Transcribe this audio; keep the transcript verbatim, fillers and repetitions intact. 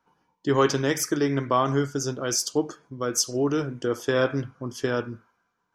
Die heute nächstgelegenen Bahnhöfe sind Eystrup, Walsrode, Dörverden und Verden.